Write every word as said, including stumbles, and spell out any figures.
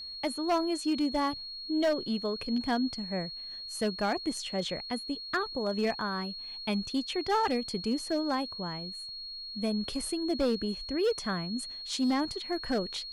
As long as you do that, no evil can come to her. So guard this treasure as the apple of your eye, and teach your daughter to do so likewise." Then, kissing the baby three times, she mounted her coach